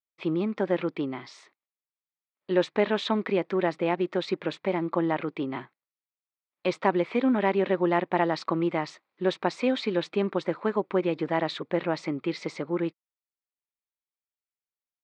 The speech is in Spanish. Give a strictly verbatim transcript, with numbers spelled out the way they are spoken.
Cimiento de rutinas. Los perros son criaturas de hábitos y prosperan con la rutina. Establecer un horario regular para las comidas, los paseos y los tiempos de juego puede ayudar a su perro a sentirse seguro y